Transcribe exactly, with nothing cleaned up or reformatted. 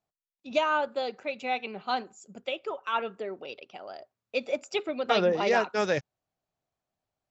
Yeah, the Krayt Dragon hunts, but they go out of their way to kill it. It it's different with like no, they, yeah, no, they